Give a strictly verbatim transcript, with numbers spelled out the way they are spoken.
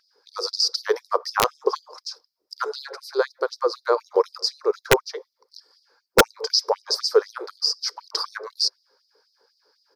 Also das Training mal Plan braucht, Anleitung vielleicht manchmal sogar auch Moderation oder Coaching. Und Sport ist was völlig anderes. Sport treiben ist